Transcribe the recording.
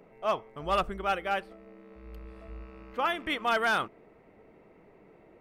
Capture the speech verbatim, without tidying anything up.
Oh, and while I think about it, guys, try and beat my round.